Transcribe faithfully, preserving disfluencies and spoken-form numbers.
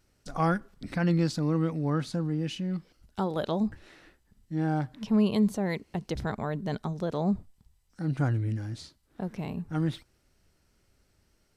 art kind of gets a little bit worse every issue. A little? Yeah. Can we insert a different word than a little? I'm trying to be nice. Okay. I'm res-